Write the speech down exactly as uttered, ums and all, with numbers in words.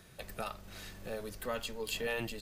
like that, uh, with gradual changes.